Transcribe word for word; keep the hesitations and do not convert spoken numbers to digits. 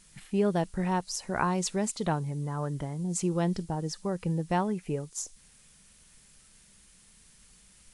feel that perhaps her eyes rested on him now and then as he went about his work in the valley fields.